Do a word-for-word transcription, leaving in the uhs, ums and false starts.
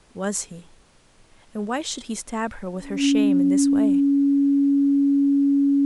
Was he? And why should he stab her with her shame in this way?